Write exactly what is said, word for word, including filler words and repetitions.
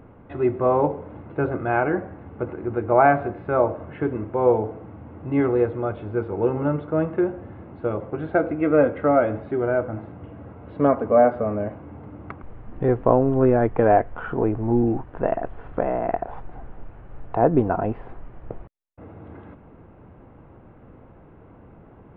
Actually bow, doesn't matter, but the, the glass itself shouldn't bow nearly as much as this aluminum is going to. So we'll just have to give that a try and see what happens. Mount the glass on there. If only I could actually move that fast. That'd be nice.